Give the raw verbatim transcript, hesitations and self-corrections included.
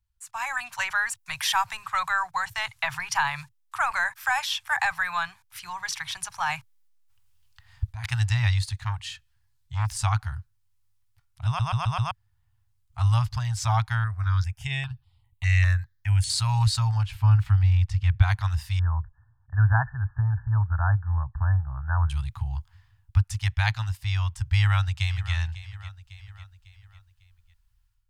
Inspiring flavors make shopping Kroger worth it every time. Kroger, fresh for everyone. Fuel restrictions apply. Back in the day, I used to coach youth soccer. I love, love, love, love. I loved playing soccer when I was a kid, and it was so, so much fun for me to get back on the field. And it was actually the same field that I grew up playing on. That was really cool. But to get back on the field, to be around the game again.